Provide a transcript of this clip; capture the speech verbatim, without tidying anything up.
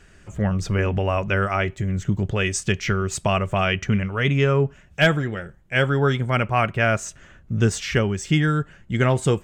Platforms available out there: iTunes, Google Play, Stitcher, Spotify, TuneIn Radio, everywhere. Everywhere you can find a podcast, this show is here. You can also